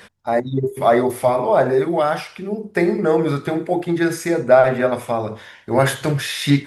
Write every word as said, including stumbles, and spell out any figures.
Aí, eu- aí eu falo, olha, eu acho que não tenho não, mas eu tenho um pouquinho de ansiedade. E ela fala, eu acho tão chique